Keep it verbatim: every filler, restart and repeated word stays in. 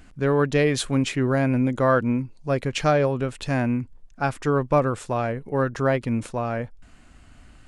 There were days when she ran in the garden, like a child of ten, after a butterfly or a dragonfly.